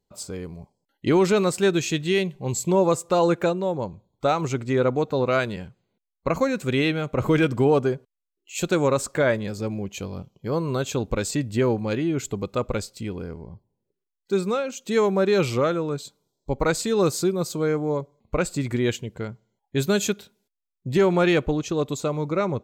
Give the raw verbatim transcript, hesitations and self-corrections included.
ему. И уже на следующий день он снова стал экономом, там же, где и работал ранее. Проходит время, проходят годы. Что-то его раскаяние замучило, и он начал просить Деву Марию, чтобы та простила его. Ты знаешь, Дева Мария жалилась, попросила сына своего простить грешника. И значит, Дева Мария получила ту самую грамоту,